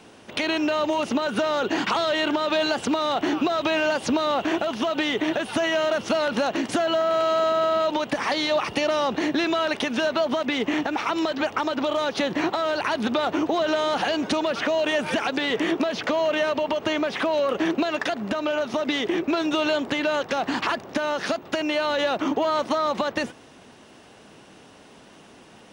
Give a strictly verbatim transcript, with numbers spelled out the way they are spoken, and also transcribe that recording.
لكن الناموس ما زال حاير ما بين الاسماء ما بين الاسماء الظبي السياره الثالثه. سلام وتحيه واحترام لمالك الظبي محمد بن حمد بن راشد العذبه. ولا انتم مشكور يا الزعبي، مشكور يا ابو بطي، مشكور من قدم لنا الظبي منذ الانطلاقه حتى خط النهايه واضافت